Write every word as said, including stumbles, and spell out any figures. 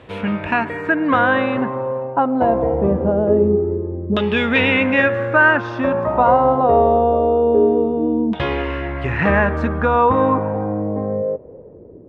Different path than mine, I'm left behind, wondering if I should follow. You had to go,